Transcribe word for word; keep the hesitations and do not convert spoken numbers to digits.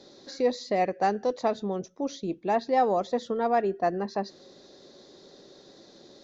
Si és certa en tots els mons possibles, llavors és una veritat necessària.